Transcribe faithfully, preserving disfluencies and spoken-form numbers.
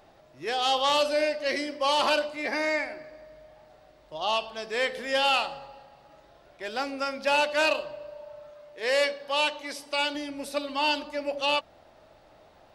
ये आवाजें कहीं बाहर की हैं तो आपने देख लिया कि लंदन जाकर एक पाकिस्तानी मुसलमान के मुकाबले